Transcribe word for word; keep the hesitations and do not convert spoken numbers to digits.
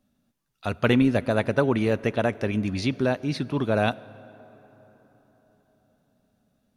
El premi de cada categoria té caràcter indivisible i s'atorgarà